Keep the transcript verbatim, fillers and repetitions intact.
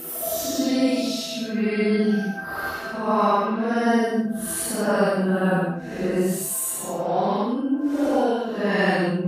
Herzlich willkommen zu einer besonderen